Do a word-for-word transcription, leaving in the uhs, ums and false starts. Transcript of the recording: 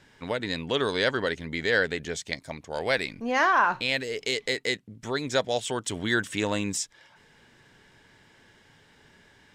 wedding, and literally everybody can be there. They just can't come to our wedding. Yeah. And it, it, it brings up all sorts of weird feelings.